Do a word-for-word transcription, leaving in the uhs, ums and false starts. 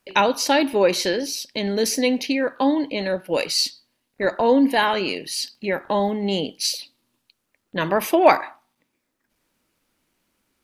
outside voices and listening to your own inner voice, your own values, your own needs. Number four,